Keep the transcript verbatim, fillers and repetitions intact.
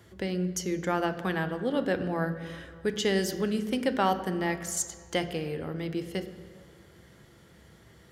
To draw that point out a little bit more, which is when you think about the next decade or maybe fifty